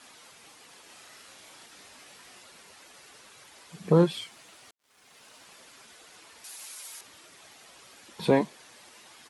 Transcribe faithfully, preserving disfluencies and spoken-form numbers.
Pois, sim.